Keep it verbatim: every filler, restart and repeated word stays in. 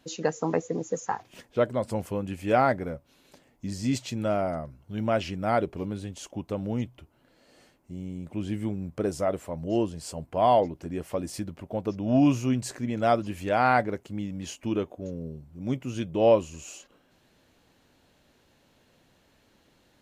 investigação vai ser necessária. Já que nós estamos falando de Viagra, existe na, no imaginário, pelo menos a gente escuta muito, e inclusive um empresário famoso em São Paulo teria falecido por conta do uso indiscriminado de Viagra, que me mistura com muitos idosos.